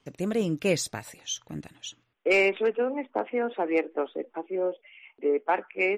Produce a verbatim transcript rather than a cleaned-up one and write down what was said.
septiembre y en qué espacios? Cuéntanos. Eh, sobre todo en espacios abiertos, espacios de parques,